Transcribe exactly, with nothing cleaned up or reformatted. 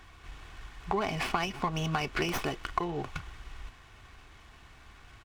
Go and find for me my bracelet, go.